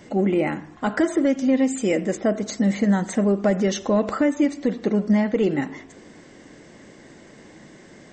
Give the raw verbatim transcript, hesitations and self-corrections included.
Гулия. Оказывает ли Россия достаточную финансовую поддержку Абхазии в столь трудное время?